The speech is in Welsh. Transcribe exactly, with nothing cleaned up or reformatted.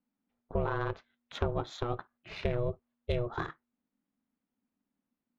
Gwlad tywysog lliw uwch.